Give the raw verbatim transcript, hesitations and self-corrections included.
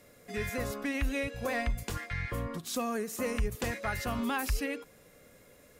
Désespéré, quoi. Tout ça essayer, fait pas jamais marcher.